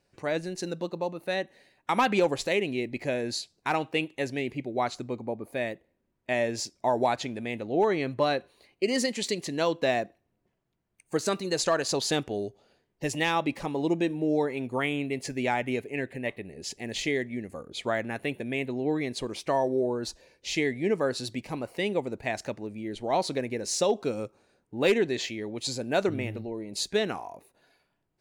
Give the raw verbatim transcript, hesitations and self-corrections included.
presence in the Book of Boba Fett. I might be overstating it because I don't think as many people watch the Book of Boba Fett as are watching The Mandalorian, but it is interesting to note that for something that started so simple has now become a little bit more ingrained into the idea of interconnectedness and a shared universe, right? And I think the Mandalorian sort of Star Wars shared universe has become a thing over the past couple of years. We're also going to get Ahsoka later this year, which is another mm-hmm. Mandalorian spinoff.